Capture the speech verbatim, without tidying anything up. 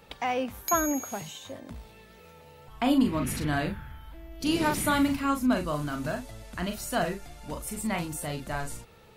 A fan question. Amy wants to know, do you have Simon Cowell's mobile number? And if so, what's his name saved as?